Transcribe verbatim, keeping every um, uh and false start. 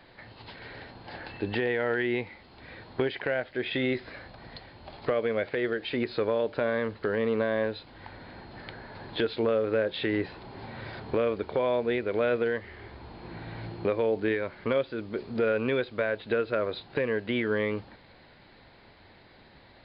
The J R E Bushcrafter sheath, probably my favorite sheaths of all time for any knives. Just love that sheath. Love the quality, the leather, the whole deal. Notice the newest batch does have a thinner D-ring.